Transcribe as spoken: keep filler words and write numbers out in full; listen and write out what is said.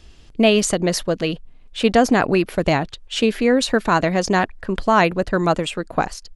"Nay," said Miss Woodley, "she does not weep for that. She fears her father has not complied with her mother's request."